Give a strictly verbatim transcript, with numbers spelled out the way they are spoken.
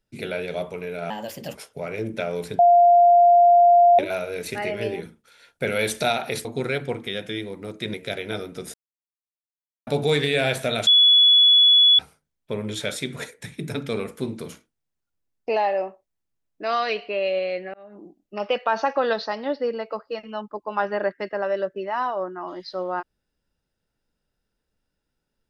que la llegó a poner a, a doscientos cuarenta, doscientos, era de siete y medio. Pero esta, esto ocurre porque, ya te digo, no tiene carenado, entonces tampoco iría hasta las ponerse así porque te quitan todos los puntos. Claro. No, y que no, ¿no te pasa con los años de irle cogiendo un poco más de respeto a la velocidad o no? Eso va.